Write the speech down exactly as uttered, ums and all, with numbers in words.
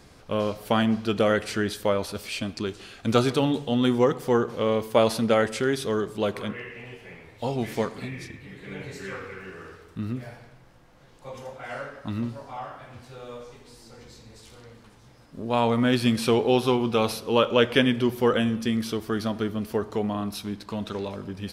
uh, find the directories files efficiently. And does it on only work for uh, files and directories, or like for an anything? Oh, for anything. You can integrate everywhere. Mm-hmm. Yeah. Control R, mm-hmm. Control R, and uh, it searches in history. Wow, amazing! So also does like, like can it do for anything? So for example, even for commands with Control R with history.